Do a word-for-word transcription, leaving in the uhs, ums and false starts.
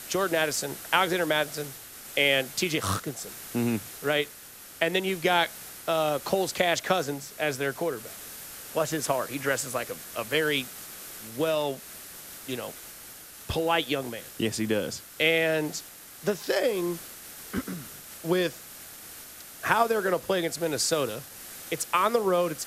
Jordan Addison, Alexander Mattison, and T J Hawkinson, mm-hmm. right? And then you've got uh, Cole's Cash Cousins as their quarterback. Bless his heart. He dresses like a, a very well, you know, polite young man. Yes, he does. And the thing with how they're going to play against Minnesota, it's on the road, it's